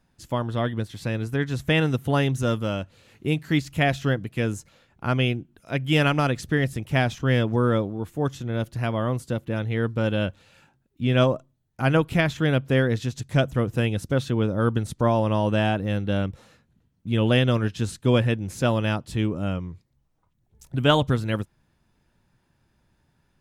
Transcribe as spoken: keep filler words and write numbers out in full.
Farmers Arguments are saying is they're just fanning the flames of uh, increased cash rent because, I mean, again, I'm not experiencing cash rent. We're uh, we're fortunate enough to have our own stuff down here, but uh, you know, I know cash rent up there is just a cutthroat thing, especially with urban sprawl and all that, and um, you know, landowners just go ahead and selling out to um, developers and everything.